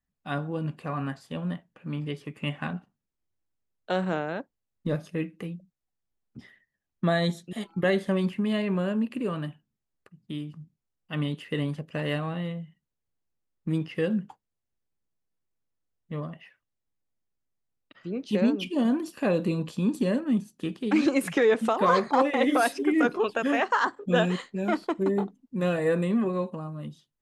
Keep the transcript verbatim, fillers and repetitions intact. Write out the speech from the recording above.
Ah, o ano que ela nasceu, né? Pra mim ver se eu tinha errado. Aham. E eu acertei. Mas, é, basicamente, minha irmã me criou, né? Porque a minha diferença pra ela é vinte anos, eu acho. E Vinte anos? vinte anos, cara, eu tenho quinze anos? Que que é isso? Isso que eu ia Que falar. cálculo é Eu esse? acho que essa conta tá errada. Quantas coisas? Não, eu nem vou calcular mais.